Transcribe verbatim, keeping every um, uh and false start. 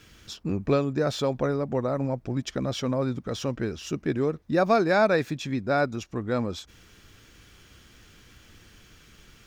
um plano de ação para elaborar uma política nacional de educação superior e avaliar a efetividade dos programas